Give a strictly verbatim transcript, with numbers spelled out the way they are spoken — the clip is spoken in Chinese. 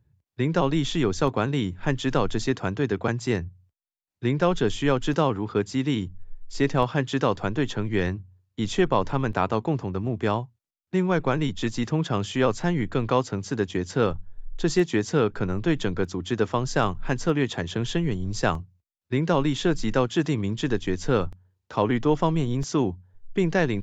领导力是有效管理和指导这些团队的关键。领导者需要知道如何激励、协调和指导团队成员，以确保他们达到共同的目标。另外，管理职级通常需要参与更高层次的决策，这些决策可能对整个组织的方向和策略产生深远影响。领导力涉及到制定明智的决策，考虑多方面因素，并带领